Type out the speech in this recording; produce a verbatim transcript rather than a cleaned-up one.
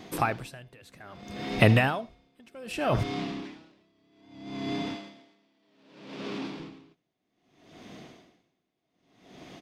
five percent discount. And now, enjoy the show.